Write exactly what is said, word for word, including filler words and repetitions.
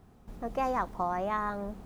แล้วแกอยากพอยัง